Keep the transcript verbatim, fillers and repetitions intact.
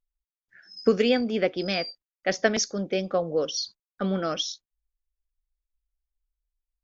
Podríem dir de Quimet que està més content que un gos, amb un os.